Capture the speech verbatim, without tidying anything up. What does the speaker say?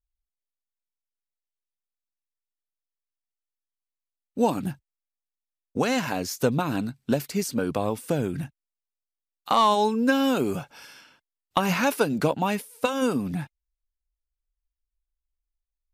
one. Where has the man left his mobile phone? Oh no! I haven't got my phone.